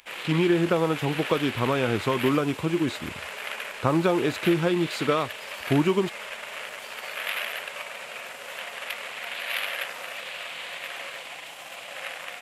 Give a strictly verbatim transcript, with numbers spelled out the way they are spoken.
기밀에 해당하는 정보까지 담아야 해서 논란이 커지고 있습니다. 당장 에스케이 하이닉스가 보조금